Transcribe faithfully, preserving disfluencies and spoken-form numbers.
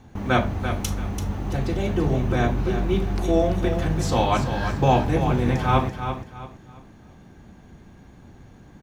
แบบแบบอยากจะได้โด่งแบบนิดโค้งเป็นคันศรบอกได้หมดเลยนะครับ